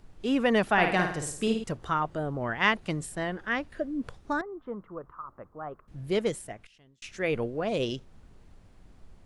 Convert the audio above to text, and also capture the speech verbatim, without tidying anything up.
Even if I got to speak to Popham or Atkinson, I couldn't plunge into a topic like vivisection straight away.